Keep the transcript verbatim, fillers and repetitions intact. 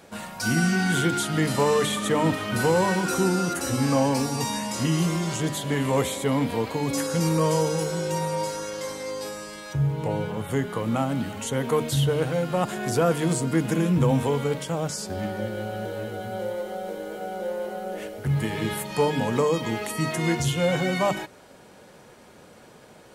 I życzliwością wokół tchną, i życzliwością wokół tchną. Po wykonaniu czego trzeba, zawiózł Bydryndą w owe czasy. Gdy w pomologu kwitły drzewa,